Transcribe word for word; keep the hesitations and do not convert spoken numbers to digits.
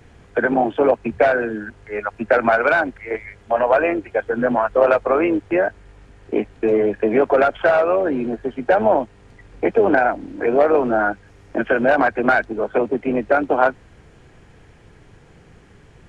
Tenemos un solo hospital, el Hospital Malbrán, que es monovalente, que atendemos a toda la provincia. Este, se vio colapsado y necesitamos, esto es una, Eduardo, una enfermedad matemática, o sea, usted tiene tantos actos